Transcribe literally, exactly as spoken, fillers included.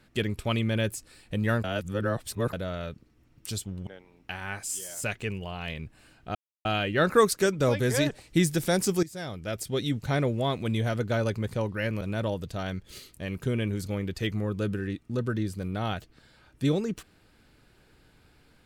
getting twenty minutes, and you're uh, at uh, just ass yeah. second line. Uh, uh, Järnkrok's good though, busy. Good. He's defensively sound. That's what you kind of want when you have a guy like Mikael Granlund net all the time, and Kunin, who's going to take more liberty liberties than not. The only